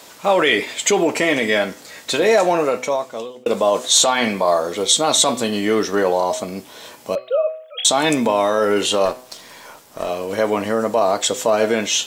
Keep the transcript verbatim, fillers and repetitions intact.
Howdy, it's Tubal Cain again. Today I wanted to talk a little bit about sine bars. It's not something you use real often, but sine bar is, uh, uh, we have one here in a box, a five inch